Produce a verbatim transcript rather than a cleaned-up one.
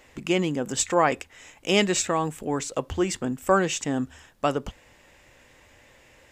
beginning of the strike, and a strong force of policemen furnished him by the